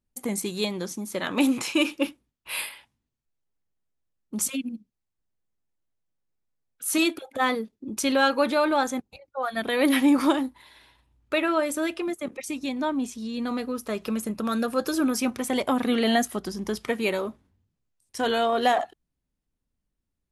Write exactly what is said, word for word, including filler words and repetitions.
estén siguiendo, sinceramente. Sí, sí, total. Si lo hago yo, lo hacen ellos, lo van a revelar igual. Pero eso de que me estén persiguiendo, a mí sí no me gusta. Y que me estén tomando fotos, uno siempre sale horrible en las fotos. Entonces prefiero solo la...